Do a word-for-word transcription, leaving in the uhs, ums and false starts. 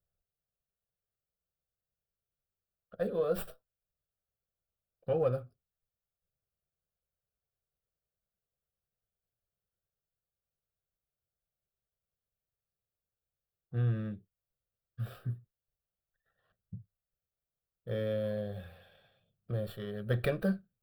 ايوه يا اسطى، هو ده. امم. آه، ماشي بك انت.